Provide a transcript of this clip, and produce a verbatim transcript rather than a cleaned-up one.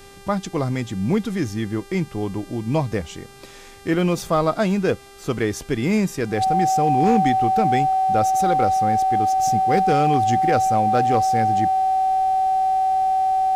particularmente muito visível em todo o Nordeste. Ele nos fala ainda sobre a experiência desta missão no âmbito também das celebrações pelos cinquenta anos de criação da Diocese de